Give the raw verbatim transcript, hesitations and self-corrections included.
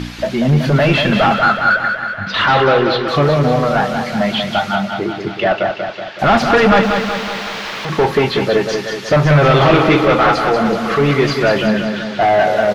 the information about that. Tableau's pulling all of that information dynamically together. And that's pretty much a cool feature, but it's something that a lot of people have asked for in the previous version of uh,